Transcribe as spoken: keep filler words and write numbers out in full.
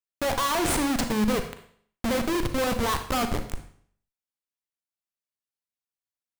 Their eyes seemed to be weak, and their feet wore black clothing.